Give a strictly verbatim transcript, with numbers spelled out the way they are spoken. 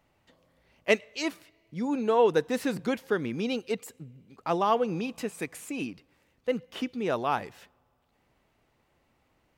And if you know that this is good for me, meaning it's allowing me to succeed, then keep me alive.